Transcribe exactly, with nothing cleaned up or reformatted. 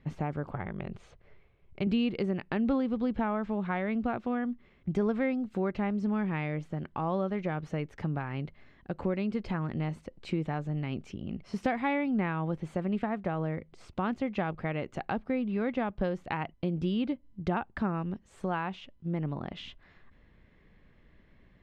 staff requirements. Indeed is an unbelievably powerful hiring platform, delivering four times more hires than all other job sites combined, according to Talent Nest two thousand nineteen. So start hiring now with a seventy-five dollars sponsored job credit to upgrade your job post at indeed.com slash minimalish.